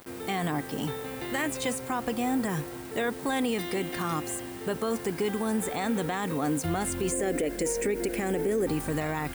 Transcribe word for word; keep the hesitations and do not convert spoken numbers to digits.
Anarchy. That's just propaganda. There are plenty of good cops, but both the good ones and the bad ones must be subject to strict accountability for their actions.